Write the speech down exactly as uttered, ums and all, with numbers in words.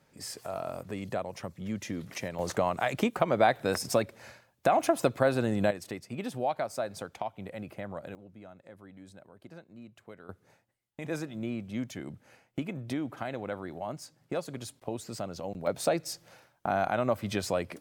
Uh, the Donald Trump YouTube channel is gone. I keep coming back to this. It's like Donald Trump's the president of the United States. He can just walk outside and start talking to any camera, and it will be on every news network. He doesn't need Twitter. He doesn't need YouTube. He can do kind of whatever he wants. He also could just post this on his own websites. Uh, I don't know if he just like